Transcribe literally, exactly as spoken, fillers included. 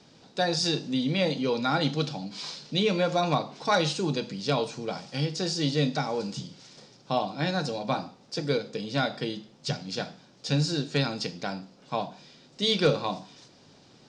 但是里面有哪里不同？你有没有办法快速的比较出来？哎，这是一件大问题。好，哎，那怎么办？这个等一下可以讲一下。程式非常简单。好，第一个哈，